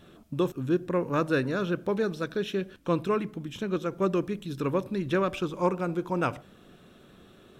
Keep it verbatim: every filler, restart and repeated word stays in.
do wyprowadzenia, że powiat w zakresie kontroli publicznego zakładu opieki zdrowotnej działa przez organ wykonawczy.